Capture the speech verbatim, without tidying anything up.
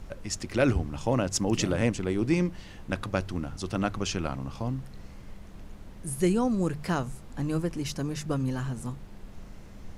איסטיקללהום, נכון? העצמאות שלהם, של היהודים, נקבתונה. זאת הנקבה שלנו, נכון? זה יום מורכב. אני אוהבת להשתמש במילה הזו.